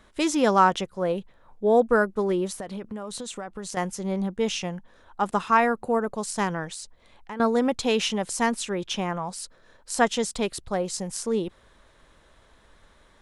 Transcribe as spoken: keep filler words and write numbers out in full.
Physiologically, Wahlberg believes that hypnosis represents an inhibition of the higher cortical centers and a limitation of sensory channels, such as takes place in sleep.